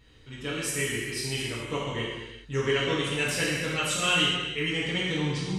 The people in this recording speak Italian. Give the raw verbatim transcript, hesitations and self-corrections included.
Ritti alle stelle, che significa purtroppo che gli operatori finanziari internazionali evidentemente non giudicano